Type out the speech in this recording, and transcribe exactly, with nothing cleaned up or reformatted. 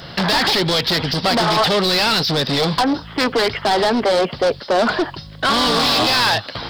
Backstreet Boy tickets, if I no, can be totally honest with you. I'm super excited. I'm very sick, though. Oh, what you got?